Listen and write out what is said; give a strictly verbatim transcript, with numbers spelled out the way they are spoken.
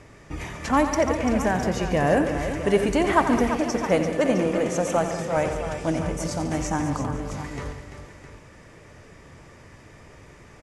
Try to take the pins out as you go, but if you do happen to hit a pin with your needle, it's less likely to break when it hits it on this angle.